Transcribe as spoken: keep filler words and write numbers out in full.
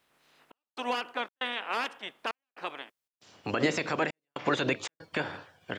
शुरुआत करते हैं आज की ताज़ा खबरें। बजे से खबर है, पुलिस अधीक्षक